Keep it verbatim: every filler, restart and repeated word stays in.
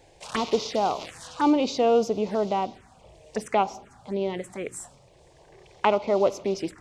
at the show. How many shows have you heard that discussed in the United States? I don't care what species.